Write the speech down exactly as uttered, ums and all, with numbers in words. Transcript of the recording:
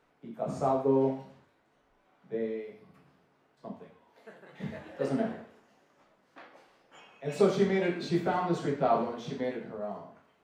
y casado de something. Doesn't matter. And so she made it, she found this retablo and she made it her own.